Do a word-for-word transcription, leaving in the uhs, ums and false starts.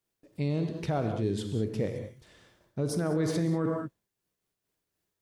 and cottages with a K. Let's not waste any more